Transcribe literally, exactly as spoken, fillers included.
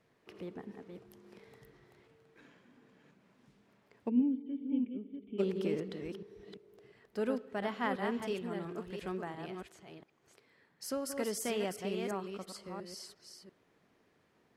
Bibeln är vi. Och Moses steg upp till Gud. Då ropade Herren till honom uppifrån berget. Så ska du säga till Jakobs hus.